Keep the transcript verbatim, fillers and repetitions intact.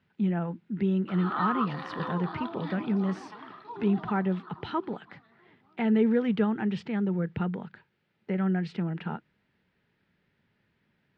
you know, being in an audience with other people? Don't you miss being part of a public? And they really don't understand the word public. They don't understand what I'm talking